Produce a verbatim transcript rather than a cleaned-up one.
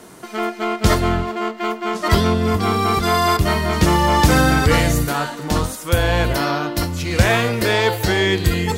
Questa atmosfera ci rende felici.